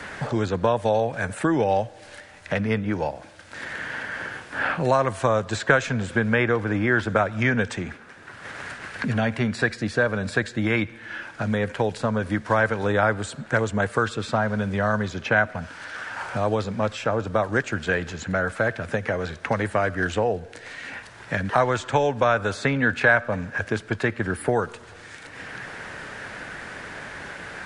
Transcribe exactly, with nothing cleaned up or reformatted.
who is above all and through all and in you all. A lot of uh, discussion has been made over the years about unity. In nineteen sixty-seven and sixty-eight, I may have told some of you privately, I was that was my first assignment in the Army as a chaplain. I wasn't much, I was about Richard's age, as a matter of fact. I think I was twenty-five years old. And I was told by the senior chaplain at this particular fort,